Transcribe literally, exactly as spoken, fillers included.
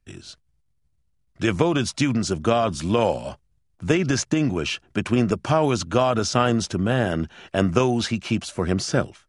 Devoted students of God's law, they distinguish between the powers God assigns to man and those he keeps for himself.